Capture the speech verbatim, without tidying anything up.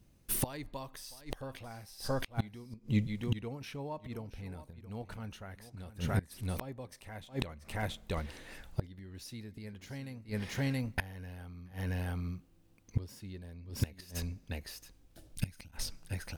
Five bucks Five per, bucks class. per class. You don't. You you don't. You don't show up. You, you don't, don't pay nothing. Up, no contracts. No nothing. Contracts. Nothing. Five bucks cash. Five done. Cash done. I'll give you a receipt at the end of training. The end of training, and um and um, we'll see you then. We'll see next. you then next next class. Next class.